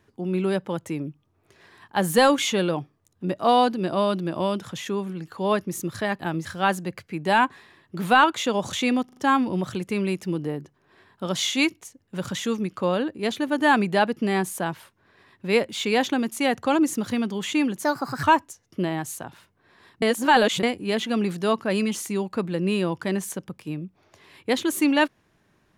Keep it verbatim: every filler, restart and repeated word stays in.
ומילוי הפרטים. אז זהו שלא. מאוד מאוד מאוד חשוב לקרוא את מסמכי המכרז בקפידה, כבר כשרוכשים אותם ומחליטים להתמודד. ראשית וחשוב מכל, יש לוודא עמידה בתנאי הסף, ושיש למציע את כל המסמכים הדרושים לצורך הוכחת תנאי הסף. בסבל יש גם לבדוק האם יש סיור קבלני או כנס ספקים. יש לשים לב